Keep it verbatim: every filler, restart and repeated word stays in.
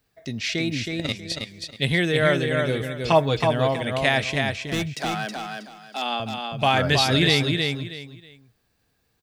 and shady, shady things. And here they and are, they're going to go public, public, and they're all going to cash in big time, time um, um, by, by misleading, misleading